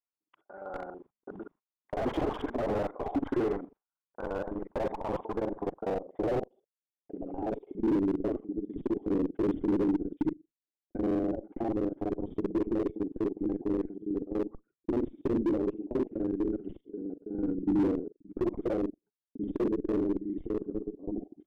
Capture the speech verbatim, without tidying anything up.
Uh, de traditioneel zit er goedkeuren en je krijgt alles ordentelijk verloopt. En daarnaast die is toch een feest van de democratie. Gaan we volgens de burgemeester en veel van mijn collega's natuurlijk ook mensen stemmen als ook zijn burgers die betrokken zijn, die stemmen, die zorgen dat het allemaal goed